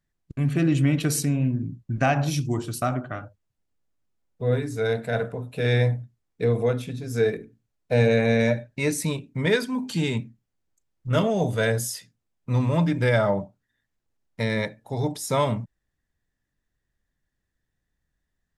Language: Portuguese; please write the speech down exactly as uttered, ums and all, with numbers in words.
Infelizmente, assim, dá desgosto, sabe, cara? Pois é, cara, porque eu vou te dizer, é, e assim, mesmo que não houvesse no mundo ideal é, corrupção,